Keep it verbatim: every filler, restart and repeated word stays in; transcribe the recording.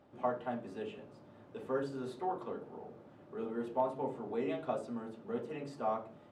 part-time positions. The first is a store clerk role. We're responsible for waiting on customers, rotating stock,